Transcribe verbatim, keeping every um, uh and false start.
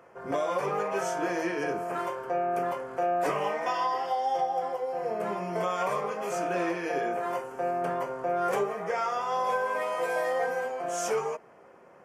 Mother Smith, come on, Mother Smith. Oh God, show